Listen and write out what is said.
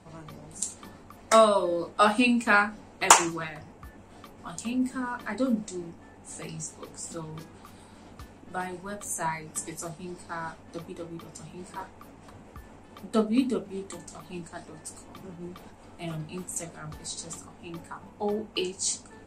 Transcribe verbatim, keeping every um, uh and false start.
Oh, Ohinka everywhere. Ohinka, I don't do Facebook, so my website it's Ohinka, w w w dot ohinka w w w dot ohinka dot com, mm-hmm. and on Instagram it's just Ohinka, O H